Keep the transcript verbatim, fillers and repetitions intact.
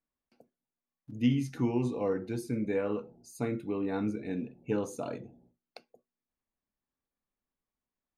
These schools are Dussindale, Saint Williams and Hillside.